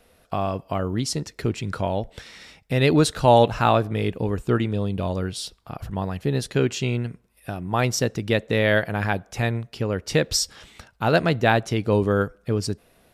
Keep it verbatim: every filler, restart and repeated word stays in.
of our recent coaching call, and it was called How I've Made Over thirty million dollars uh, from Online Fitness Coaching, uh, mindset to get there, and I had ten killer tips. I let my dad take over. It was a